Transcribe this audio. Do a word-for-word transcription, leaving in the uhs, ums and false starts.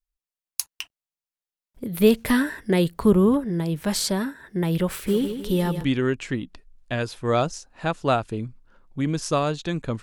Thika, Naikuru, Naivasha, Nairobi, Kiambu. Be to retreat. As for us, half laughing, we massaged and comforted